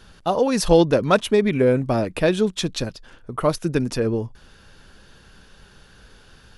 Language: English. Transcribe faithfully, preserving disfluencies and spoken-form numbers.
I always hold that much may be learned by a casual chit-chat across the dinner table.